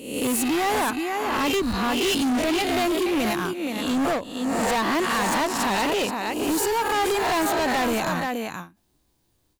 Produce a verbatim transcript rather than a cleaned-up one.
S B I ᱟᱹᱰᱤ ᱵᱷᱟᱜᱤ internet banking ᱢᱮᱱᱟᱜᱼᱟ। ᱤᱧ ᱫᱚ ᱡᱟᱦᱟᱱ ᱟᱡᱷᱟᱴ ᱪᱷᱟᱲᱟ ᱜᱮ ᱩᱥᱟᱹᱨᱟ ᱠᱟᱹᱣᱰᱤᱧ ᱴᱨᱟᱱᱥᱯᱷᱟᱨ ᱫᱟᱲᱮᱭᱟᱜᱼᱟ।